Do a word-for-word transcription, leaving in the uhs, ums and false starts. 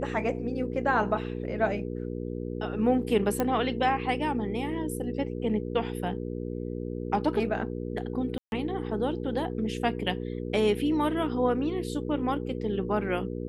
حاجات ميني وكده على البحر، ايه رأيك؟ آه، ممكن. بس انا هقولك بقى حاجه عملناها السنه اللي فاتت كانت تحفه ايه اعتقد. بقى؟ لا، كنت معانا حضرته ده، مش فاكره. آه في مره، هو مين السوبر ماركت اللي بره؟